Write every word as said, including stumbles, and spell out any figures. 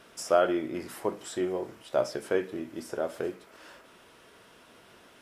necessário e for possível está a ser feito e, e será feito.